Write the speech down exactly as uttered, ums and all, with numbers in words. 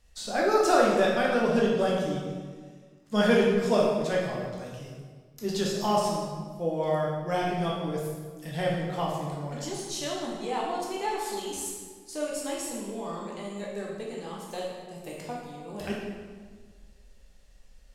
So I will tell you that my little hooded blankie, my hooded cloak, which I call it a blankie, is just awesome for wrapping up with and having your coffee in the morning. Just chilling, yeah. Well, it's made out of fleece, so it's nice and warm, and they're, they're big enough that, that they cover you. And I,